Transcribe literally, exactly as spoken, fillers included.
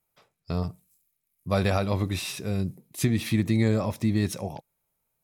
Ja, weil der halt auch wirklich äh, ziemlich viele Dinge, auf die wir jetzt auch